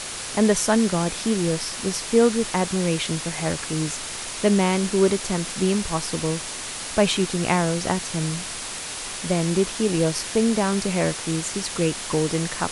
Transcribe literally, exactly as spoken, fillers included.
And the sun god Helios was filled with admiration for Heracles, the man who would attempt the impossible by shooting arrows at him. Then did Helios fling down to Heracles his great golden cup,